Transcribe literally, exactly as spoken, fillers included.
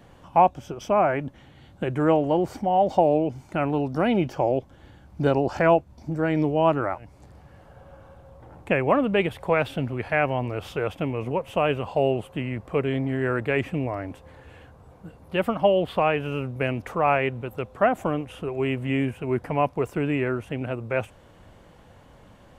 opposite side, they drill a little small hole, kind of a little drainage hole, that'll help drain the water out. Okay, one of the biggest questions we have on this system is what size of holes do you put in your irrigation lines? Different hole sizes have been tried, but the preference that we've used, that we've come up with through the years, seem to have the best.